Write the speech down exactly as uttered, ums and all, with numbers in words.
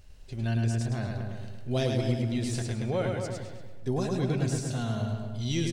Do you understand why we even use certain words? The word we're going to uh, use